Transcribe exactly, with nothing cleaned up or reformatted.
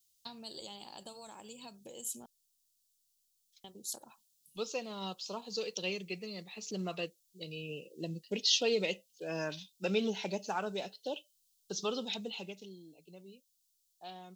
اعمل يعني ادور عليها باسم النبي بصراحه. بص انا بصراحه ذوقي اتغير جدا، يعني بحس لما بد... يعني لما كبرت شويه بقيت آه، بميل للحاجات العربي اكتر، بس برضو بحب الحاجات الاجنبي. آه،